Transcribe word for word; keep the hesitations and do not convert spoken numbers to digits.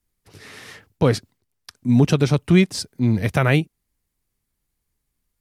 Pues muchos de esos tweets están ahí.